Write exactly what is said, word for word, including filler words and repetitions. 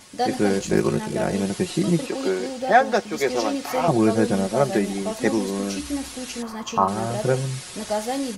그 멜버른 쪽이나 아니면 그 시드니 쪽, 그 해안가 쪽에서만 다 모여 살잖아, 사람들이 대부분. 아, 그러면